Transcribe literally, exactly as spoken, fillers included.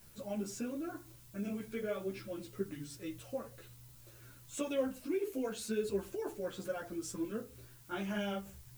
on the cylinder, and then we figure out which ones produce a torque. So there are three forces, or four forces that act on the cylinder. I have